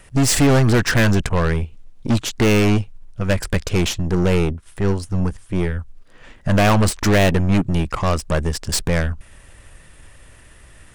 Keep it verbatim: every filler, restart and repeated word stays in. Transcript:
These feelings are transitory. Each day of expectation delayed fills them with fear, and I almost dread a mutiny caused by this despair.